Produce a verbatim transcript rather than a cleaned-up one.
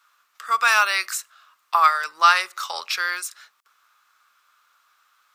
Probiotics are live cultures